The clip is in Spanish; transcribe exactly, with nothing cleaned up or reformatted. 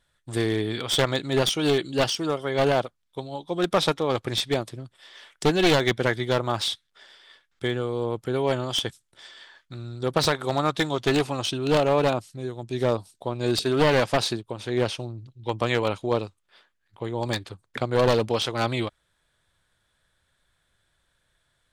de, o sea, me, me la suele, la suelo regalar, como, como le pasa a todos los principiantes, ¿no? Tendría que practicar más, pero, pero bueno, no sé. Mm, Lo que pasa es que como no tengo teléfono celular ahora, medio complicado. Con el celular era fácil, conseguías un, un compañero para jugar en cualquier momento. En cambio ahora lo puedo hacer con amigos.